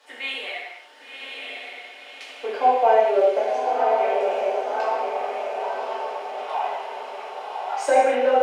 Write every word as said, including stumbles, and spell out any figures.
To be here. We can't find you a better. Say we love